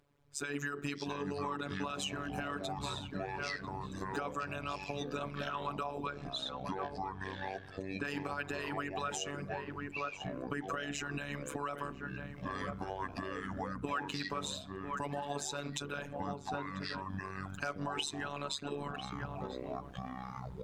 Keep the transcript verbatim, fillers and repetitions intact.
Save your people, O Lord, and bless your inheritance. Govern and uphold them now and always. Day by day we bless you. We praise your name forever. Lord, keep us from all sin today. Have mercy on us, Lord.